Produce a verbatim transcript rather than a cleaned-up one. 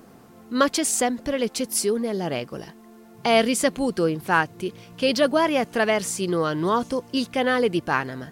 Ma c'è sempre l'eccezione alla regola. È risaputo, infatti, che i giaguari attraversino a nuoto il canale di Panama